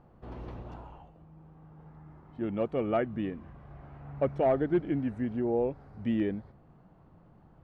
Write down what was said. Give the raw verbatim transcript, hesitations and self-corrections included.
You're not a light being. A targeted individual being